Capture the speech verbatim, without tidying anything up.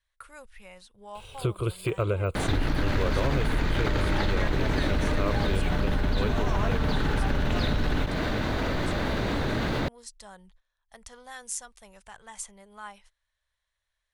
So grüßt Sie alle herzlich. Gregor Dornis. Schön, dass Sie hier eingesetzt haben. Wir sprechen heute was done, and to learn something of that lesson in life.